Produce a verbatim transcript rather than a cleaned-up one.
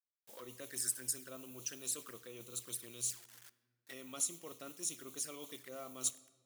ahorita que se estén centrando mucho en eso, creo que hay otras cuestiones eh, más importantes y creo que es algo que queda más